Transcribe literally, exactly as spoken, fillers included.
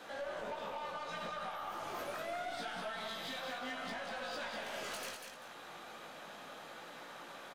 Separates just a few tenths of a second.